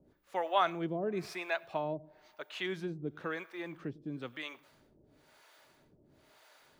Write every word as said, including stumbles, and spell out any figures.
For one, we've already seen that Paul accuses the Corinthian Christians of being